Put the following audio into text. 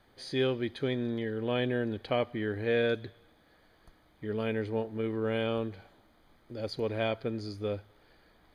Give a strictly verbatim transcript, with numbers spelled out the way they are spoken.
seal between your liner and the top of your head. Your liners won't move around. That's what happens, is the